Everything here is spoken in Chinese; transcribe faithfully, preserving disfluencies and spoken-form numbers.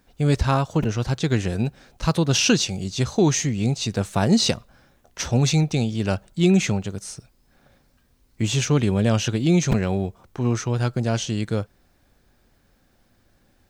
因为他或者说他这个人他做的事情以及后续引起的反响，重新定义了英雄这个词。与其说李文亮是个英雄人物，不如说他更加是一个